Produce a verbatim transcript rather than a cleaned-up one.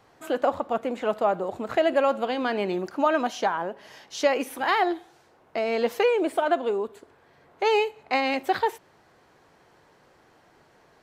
לתוך הפרטים של אותו הדוח, מתחיל לגלות דברים מעניינים, כמו למשל, שישראל, לפי משרד הבריאות, היא צריך